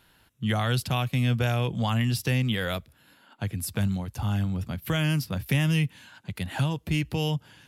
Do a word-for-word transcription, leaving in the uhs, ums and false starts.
Yara's talking about wanting to stay in Europe. I can spend more time with my friends, my family. I can help people.